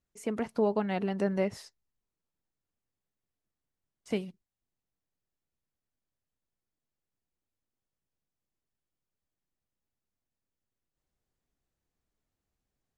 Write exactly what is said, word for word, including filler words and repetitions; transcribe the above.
siempre estuvo con él, ¿entendés? Sí,